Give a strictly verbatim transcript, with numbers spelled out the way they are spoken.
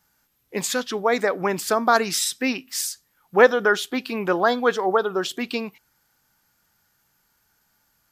in such a way that when somebody speaks, whether they're speaking the language or whether they're speaking